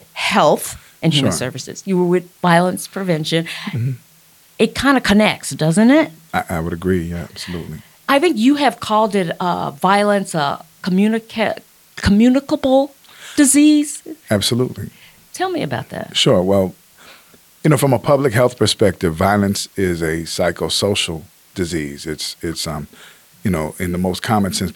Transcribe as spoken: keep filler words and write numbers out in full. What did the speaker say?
health and human sure. services. You were with violence prevention. Mm-hmm. It kind of connects, doesn't it? I, I would agree. Yeah, absolutely. I think you have called it uh, violence a communica- communicable disease. Absolutely. Tell me about that. Sure. Well, you know, from a public health perspective, violence is a psychosocial disease. It's, it's um, you know, in the most common sense